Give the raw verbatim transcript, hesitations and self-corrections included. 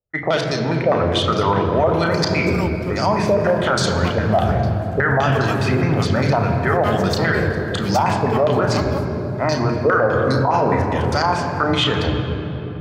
Requested new colors for the award-winning seating. They always let their customers in mind. Their modular seating was made out of durable material to last the road with you. And with Birdo, you always get fast, free shipping.